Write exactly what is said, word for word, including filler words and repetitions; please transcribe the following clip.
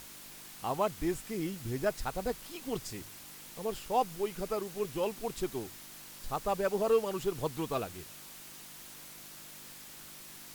আমার ডেস্কে এই ভেজা ছাতাটা কি করছে? আমার সব বই খাতার উপর জল পড়ছে তো। ছাতা ব্যবহারেও মানুষের ভদ্রতা লাগে।